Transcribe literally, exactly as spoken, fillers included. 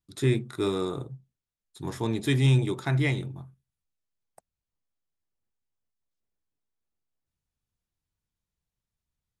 这个怎么说？你最近有看电影吗？